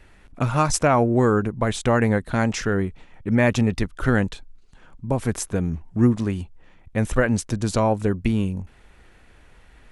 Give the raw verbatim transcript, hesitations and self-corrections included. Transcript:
A hostile word, by starting a contrary, imaginative current, buffets them rudely and threatens to dissolve their being.